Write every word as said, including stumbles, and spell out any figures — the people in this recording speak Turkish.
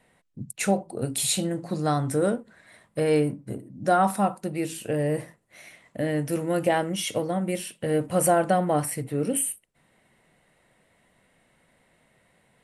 Çok kişinin kullandığı, e, daha farklı bir e, e, duruma gelmiş olan bir e, pazardan bahsediyoruz.